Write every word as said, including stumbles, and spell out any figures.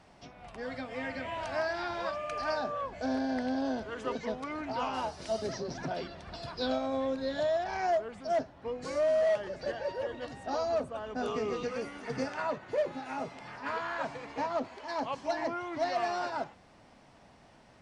Here we go, here we go. Ah, ah, ah, There's a balloon guy. Oh, this is tight. Oh, yeah. There's this balloon guy. He's getting himself oh, inside a balloon. Okay, okay, okay, okay. Ow, ow, ow, ow, ow. A balloon guy.